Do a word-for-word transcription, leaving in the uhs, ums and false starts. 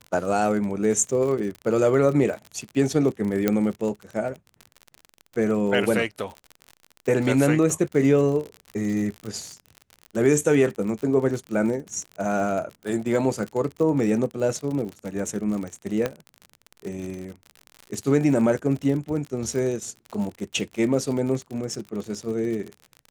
tardado y molesto, y, pero la verdad, mira, si pienso en lo que me dio no me puedo quejar, pero Perfecto. bueno, terminando Perfecto. este periodo, eh, pues la vida está abierta, ¿no? Tengo varios planes, a, digamos a corto, mediano plazo, me gustaría hacer una maestría. Eh, estuve en Dinamarca un tiempo, entonces como que chequé más o menos cómo es el proceso de,